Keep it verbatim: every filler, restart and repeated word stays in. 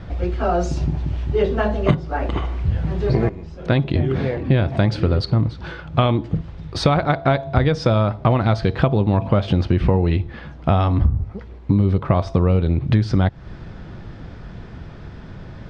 because there's nothing else like it. And just like you said, thank you. Yeah, thanks for those comments. Um, so I, I, I guess uh, I want to ask a couple of more questions before we um, move across the road and do some activities.